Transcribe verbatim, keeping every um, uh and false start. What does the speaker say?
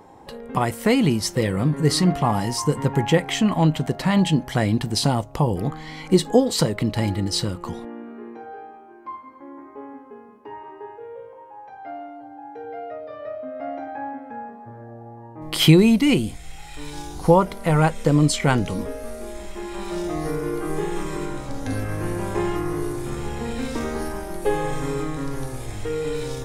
By Thales' theorem, this implies that the projection onto the tangent plane to the South Pole is also contained in a circle. Q E D, Quod erat demonstrandum.